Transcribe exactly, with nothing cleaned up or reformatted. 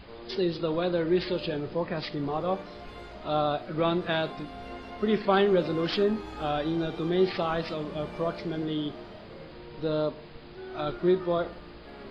This is the weather research and forecasting model, uh, run at pretty fine resolution uh, in a domain size of approximately the uh, grid